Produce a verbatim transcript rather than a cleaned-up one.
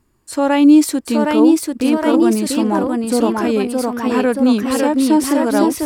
सरायनि शुटिंखौ बे फोरबोनि समाव जर'खायै भारतनि फिसा फिसा सोहोराव